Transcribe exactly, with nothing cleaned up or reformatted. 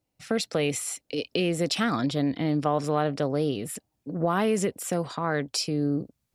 first place is a challenge and, and involves a lot of delays. Why is it so hard to